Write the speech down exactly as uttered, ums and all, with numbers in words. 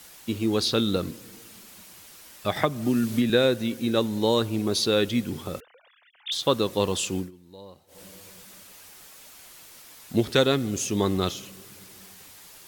وسلم أحب البلاد إلى الله مساجدها صدق Resulullah. Muhterem Müslümanlar,